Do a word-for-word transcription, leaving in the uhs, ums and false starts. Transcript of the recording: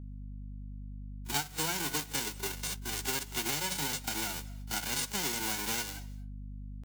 Va actuar en vuit pel·lícules, les dues primeres en espanyol, la resta en llengua anglesa.